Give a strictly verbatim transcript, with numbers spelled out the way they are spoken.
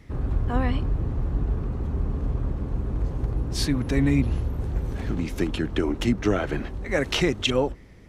All right. Let's see what they need. Who do you think you're doing? Keep driving. I got a kid, Joel.